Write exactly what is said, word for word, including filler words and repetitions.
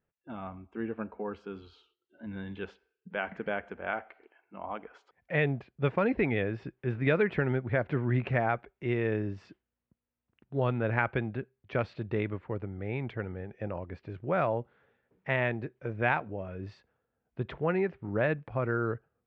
um, three different courses, and then just back to back to back in August. And the funny thing is, is the other tournament we have to recap is one that happened just a day before the main tournament in August as well. And that was the twentieth Red Putter